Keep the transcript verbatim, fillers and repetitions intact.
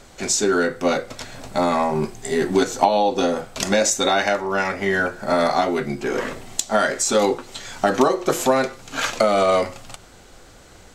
consider it, but um, it, with all the mess that I have around here, uh, I wouldn't do it. Alright, so I broke the front uh,